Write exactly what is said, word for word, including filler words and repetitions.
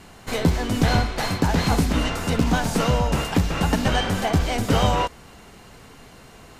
Get enough, I, I feel it in my soul. I never let it go.